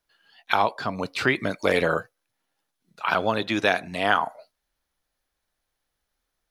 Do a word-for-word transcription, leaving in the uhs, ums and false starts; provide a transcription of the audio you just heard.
outcome with treatment later. I want to do that now.